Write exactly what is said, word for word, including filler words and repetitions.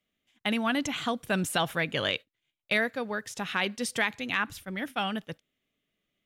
and he wanted to help them self-regulate. Erica works to hide distracting apps from your phone at the